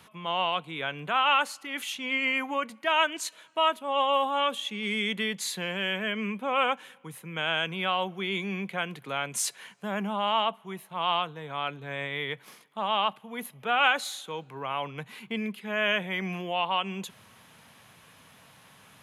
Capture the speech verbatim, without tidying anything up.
Margie and asked if she would dance, but oh, how she did simper, with many a wink and glance. Then up with alley, alley, up with Bess so brown, in came one.